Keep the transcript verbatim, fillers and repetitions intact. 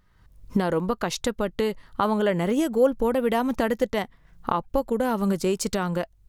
நான் ரொம்ப கஷ்டப்பட்டு அவங்கள நிறைய கோல் போட விடாம தடுத்துட்டேன், அப்ப கூட அவங்க ஜெயிச்சுட்டாங்க.